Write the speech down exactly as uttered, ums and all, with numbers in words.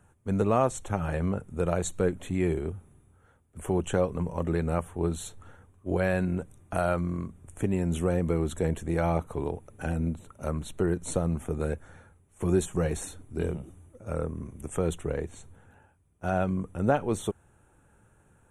I mean, the last time that I spoke to you, before Cheltenham, oddly enough, was when um, Finian's Rainbow was going to the Arkle, and um, Spirit Sun for the for this race, the mm. um, the first race, um, and that was.